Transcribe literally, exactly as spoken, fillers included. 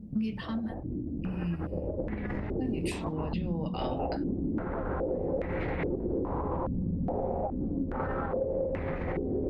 给他们。嗯，那你除了就呃，